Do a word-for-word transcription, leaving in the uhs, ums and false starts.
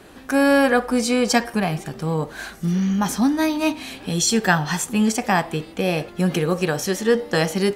ひゃくろくじゅう弱ぐらいだと、うん、まあそんなにね、いっしゅうかんファスティングしたからって言って、よんキロごキロスルスルっと痩せるっ